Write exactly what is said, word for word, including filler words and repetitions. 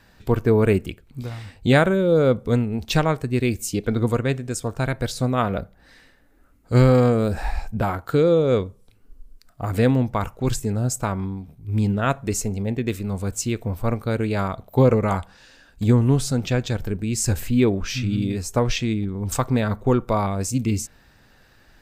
sport teoretic. Da. Iar în cealaltă direcție, pentru că vorbeai de dezvoltarea personală, dacă avem un parcurs din ăsta minat de sentimente de vinovăție conform căruia, cărora eu nu sunt ceea ce ar trebui să fiu și mm-hmm. stau și îmi fac mea culpa zi de zi,